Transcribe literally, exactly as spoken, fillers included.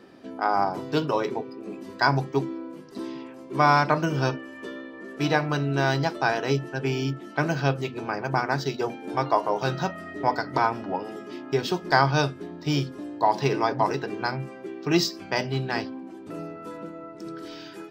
à, tương đối một cao một chút. Và trong trường hợp vì rằng mình nhắc tại ở đây là vì trong trường hợp những cái máy mà bạn đang sử dụng mà có cấu hình thấp hoặc các bạn muốn hiệu suất cao hơn thì có thể loại bỏ đi tính năng Freeze Bending này.